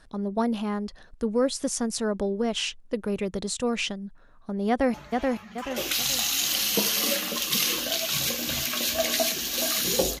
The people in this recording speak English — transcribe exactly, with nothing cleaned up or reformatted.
On the one hand, the worse the censorable wish, the greater the distortion. On the other, other, other, other.